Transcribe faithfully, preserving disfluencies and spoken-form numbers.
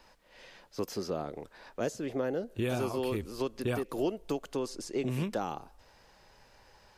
sozusagen. Weißt du, wie ich meine? Ja, also so, okay. so d- ja. der Grundduktus ist irgendwie mhm. da.